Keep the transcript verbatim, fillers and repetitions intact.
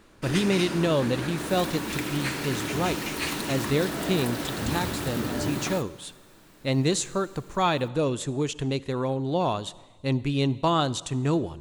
But he made it known that he felt it to be his right as their king to tax them as he chose. And this hurt the pride of those who wished to make their own laws and be in bonds to no one.